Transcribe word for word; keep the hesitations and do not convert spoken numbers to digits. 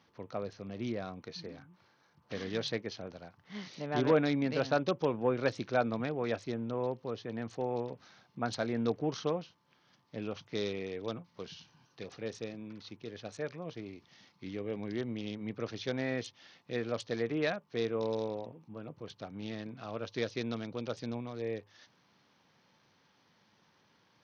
por cabezonería, aunque sea. Pero yo sé que saldrá. Y bueno, y mientras Bien. tanto, pues voy reciclándome, voy haciendo, pues en Enfo van saliendo cursos en los que, bueno, pues te ofrecen si quieres hacerlos y, y yo veo muy bien, mi, mi profesión es, es la hostelería, pero bueno, pues también ahora estoy haciendo, me encuentro haciendo uno de